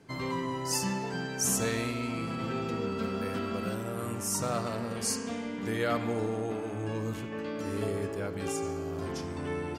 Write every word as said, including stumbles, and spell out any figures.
sem lembranças de amor e de amizade.